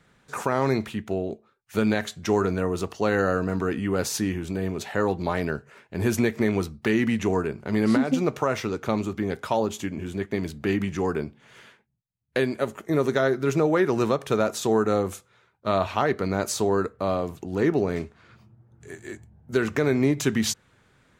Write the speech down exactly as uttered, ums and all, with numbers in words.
crowning people the next Jordan. There was a player I remember at U S C whose name was Harold Miner, and his nickname was Baby Jordan. I mean, imagine the pressure that comes with being a college student whose nickname is Baby Jordan. And, you know, the guy, there's no way to live up to that sort of uh, hype and that sort of labeling. It, there's going to need to be